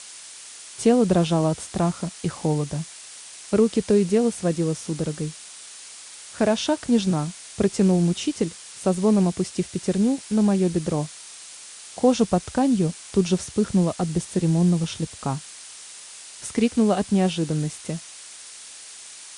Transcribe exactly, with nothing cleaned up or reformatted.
Тело дрожало от страха и холода. Руки то и дело сводило судорогой. «Хороша княжна», – протянул мучитель, со звоном опустив пятерню на мое бедро. Кожа под тканью тут же вспыхнула от бесцеремонного шлепка. Вскрикнула от неожиданности.